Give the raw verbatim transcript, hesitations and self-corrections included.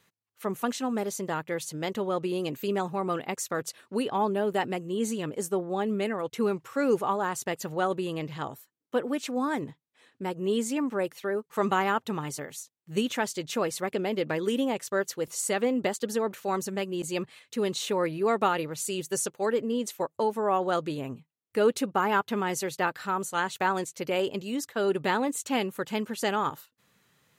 From functional medicine doctors to mental well-being and female hormone experts, we all know that magnesium is the one mineral to improve all aspects of well-being and health. But which one? Magnesium Breakthrough from Bioptimizers, the trusted choice recommended by leading experts with seven best-absorbed forms of magnesium to ensure your body receives the support it needs for overall well-being. Go to bioptimizers dot com slash balance today and use code balance ten for ten percent off.